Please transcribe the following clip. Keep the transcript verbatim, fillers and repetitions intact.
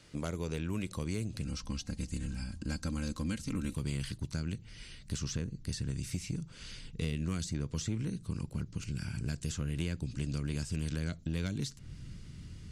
Sin embargo, del único bien que nos consta que tiene la, la Cámara de Comercio, el único bien ejecutable que sucede, que es el edificio, eh, no ha sido posible, con lo cual pues la, la tesorería, cumpliendo obligaciones lega, legales,